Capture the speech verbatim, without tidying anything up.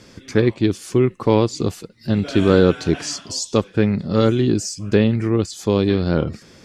Take your full course of antibiotics. Stopping early is dangerous for your health.